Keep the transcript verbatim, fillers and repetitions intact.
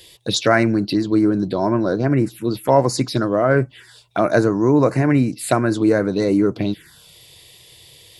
Australian winters where you're in the Diamond League? How many, was it five or six in a row uh, as a rule? Like how many summers were you over there, European?